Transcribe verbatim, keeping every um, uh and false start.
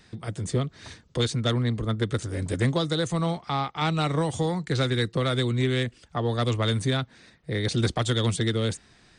Atención, puede sentar un importante precedente. Tengo al teléfono a Ana Rojo, que es la directora de Unive Abogados Valencia, eh, que es el despacho que ha conseguido esto.